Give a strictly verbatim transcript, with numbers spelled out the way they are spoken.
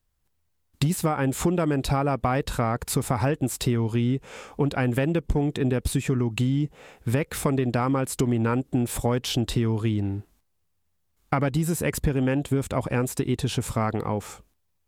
Dies war ein fundamentaler Beitrag zur Verhaltenstheorie und ein Wendepunkt in der Psychologie, weg von den damals dominanten Freudschen Theorien. Aber dieses Experiment wirft auch ernste ethische Fragen auf.